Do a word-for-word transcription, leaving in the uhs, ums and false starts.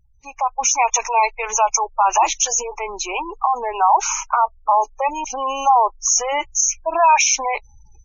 Kilka puszniaczek najpierw zaczął padać przez jeden dzień, on and off, a potem w nocy straszny